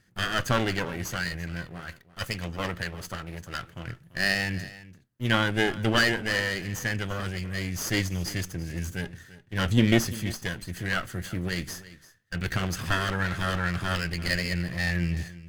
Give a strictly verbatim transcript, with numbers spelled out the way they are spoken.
I, I totally get what you're saying in that, like, I think a lot of people are starting to get to that point. And, you know, the the way that they're incentivizing these seasonal systems is that, you know, if you miss a few steps, if you're out for a few weeks, it becomes harder and harder and harder to get in, and